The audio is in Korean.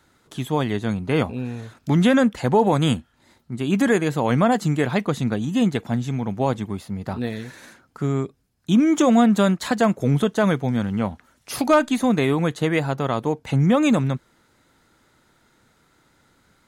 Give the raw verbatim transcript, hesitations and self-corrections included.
기소할 예정인데요. 음. 문제는 대법원이 이제 이들에 대해서 얼마나 징계를 할 것인가 이게 이제 관심으로 모아지고 있습니다. 네. 그 임종원 전 차장 공소장을 보면은요. 추가 기소 내용을 제외하더라도 백 명이 넘는